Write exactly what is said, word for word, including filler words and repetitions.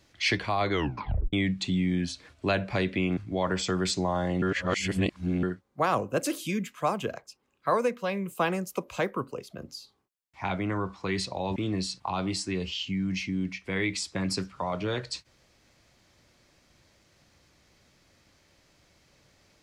Chicago continued to use lead piping, water service line. Wow, that's a huge project. How are they planning to finance the pipe replacements? Having to replace all of it is obviously a huge, huge, very expensive project.